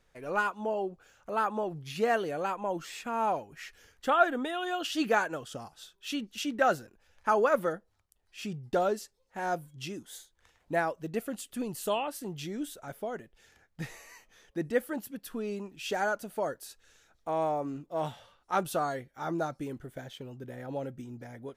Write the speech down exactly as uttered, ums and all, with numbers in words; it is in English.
a lot more, a lot more jelly, a lot more sauce. Charli D'Amelio, she got no sauce. She she doesn't. However, she does have juice. Now, the difference between sauce and juice, I farted. The difference between, shout out to farts. Um, oh, I'm sorry. I'm not being professional today. I'm on a beanbag. What